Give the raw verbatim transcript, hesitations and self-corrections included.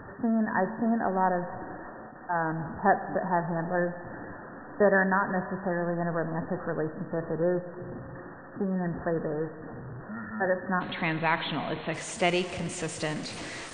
seen I've seen a lot of um, pets that have handlers that are not necessarily in a romantic relationship. It is seen in play based, but it's not transactional. It's a steady, consistent